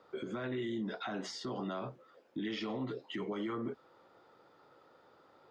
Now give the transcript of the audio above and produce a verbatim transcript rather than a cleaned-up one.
Valéine al-Sorna, légende du royaume